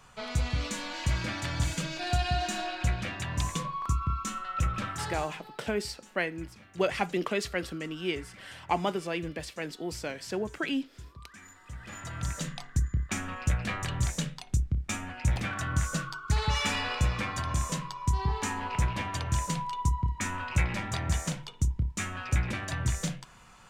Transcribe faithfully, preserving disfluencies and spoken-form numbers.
Girl have a close friends, well, have been close friends for many years. Our mothers are even best friends also, so we're pretty.